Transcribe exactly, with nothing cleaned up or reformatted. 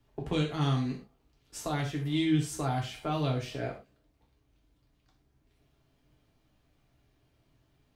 we'll put um, slash views slash fellowship.